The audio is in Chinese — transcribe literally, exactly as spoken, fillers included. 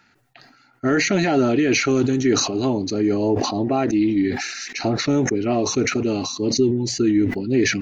而剩下的列车根据合同则由庞巴迪与长春轨道客车的合资公司于国内生